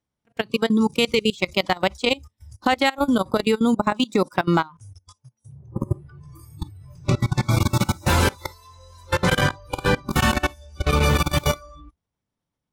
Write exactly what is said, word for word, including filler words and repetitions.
પ્રતિબંધ મૂકે તેવી શક્યતા વચ્ચે હજારો નોકરીઓનું ભાવિ જોખમમાં.